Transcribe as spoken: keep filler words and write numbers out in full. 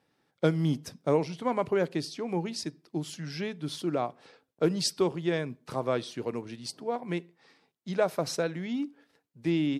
Un mythe. Alors justement, ma première question, Maurice, est au sujet de cela. Un historien travaille sur un objet d'histoire, mais il a face à lui des,